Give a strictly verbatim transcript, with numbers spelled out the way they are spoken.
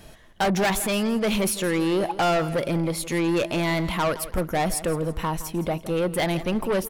addressing the history of the industry and how it's progressed over the past few decades. And I think with